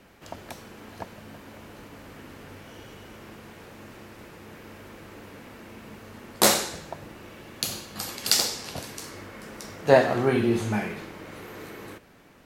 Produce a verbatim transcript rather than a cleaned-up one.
Then a reed is made.